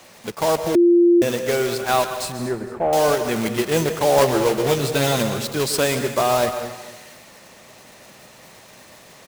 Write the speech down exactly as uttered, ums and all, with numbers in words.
the carport, and it goes out to near the car, and then we get in the car, and we roll the windows down, and we're still saying goodbye.